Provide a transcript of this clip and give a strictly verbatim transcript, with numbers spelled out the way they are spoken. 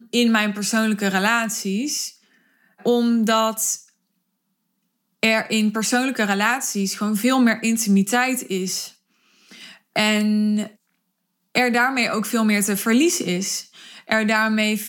in mijn persoonlijke relaties. Omdat er in persoonlijke relaties gewoon veel meer intimiteit is. En er daarmee ook veel meer te verliezen is. Er daarmee